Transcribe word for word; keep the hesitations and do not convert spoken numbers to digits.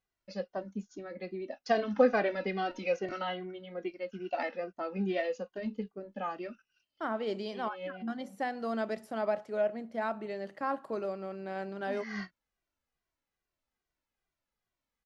c'è tantissima creatività. Cioè, non puoi fare matematica se non hai un minimo di creatività in realtà, quindi è esattamente il contrario. Ah, vedi? No, io E... non essendo una persona particolarmente abile nel calcolo, non, non avevo